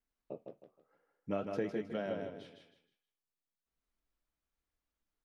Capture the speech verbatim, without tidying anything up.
not take advantage